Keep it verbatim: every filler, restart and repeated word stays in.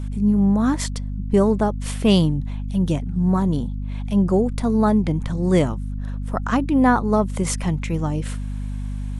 then you must build up fame and get money and go to London to live, for I do not love this country life.